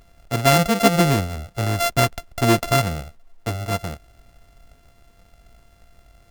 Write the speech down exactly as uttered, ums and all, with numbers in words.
Advantage of the Union in respect to economy is government.